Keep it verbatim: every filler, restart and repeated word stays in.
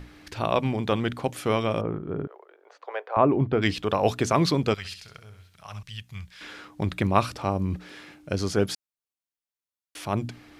haben und dann mit Kopfhörer äh, Instrumentalunterricht oder auch Gesangsunterricht äh, anbieten und gemacht haben. Also selbst fand